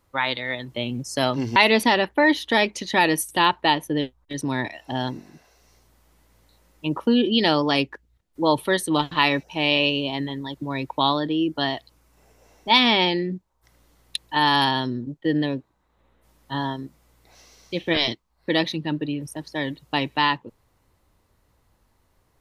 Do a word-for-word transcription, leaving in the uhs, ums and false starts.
writer and things. So mm-hmm. writers had a first strike to try to stop that so there's more um, include, you know, like, well, first of all, higher pay and then like more equality. But then, um, then the um, different production companies and stuff started to fight back.